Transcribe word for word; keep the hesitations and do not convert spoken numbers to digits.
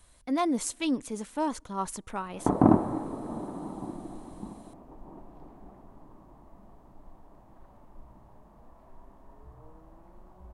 And then the Sphinx is a first-class surprise.